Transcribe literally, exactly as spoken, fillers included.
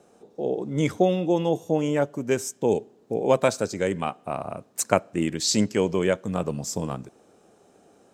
日本語の翻訳ですと私たちが今使っている新共同訳などもそうなんです。